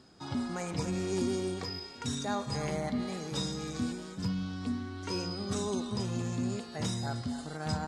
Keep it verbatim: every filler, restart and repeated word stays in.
ไม่หนีเจ้าแอบหนีทิ้งลูกหนีไปกับใคร